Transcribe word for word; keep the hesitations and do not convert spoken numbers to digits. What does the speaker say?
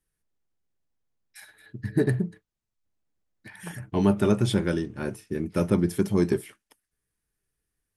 هما التلاتة شغالين عادي، يعني التلاتة بيتفتحوا ويتقفلوا.